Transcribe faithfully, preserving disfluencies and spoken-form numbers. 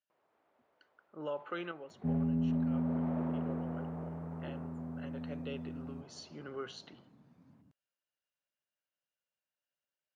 Loprino was born in Chicago, Illinois, and, and attended Lewis University.